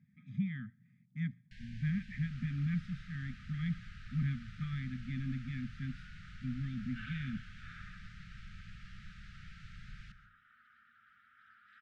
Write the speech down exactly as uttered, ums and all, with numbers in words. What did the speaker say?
here, if that had been necessary, Christ would have died again and again since the world began.